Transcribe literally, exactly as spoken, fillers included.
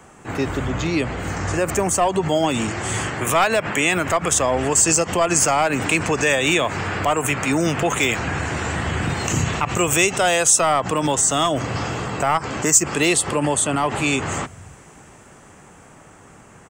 ter todo dia, você deve ter um saldo bom aí. Vale a pena, tá, pessoal, vocês atualizarem, quem puder aí, ó, para o V I P um, porque aproveita essa promoção, tá? Esse preço promocional que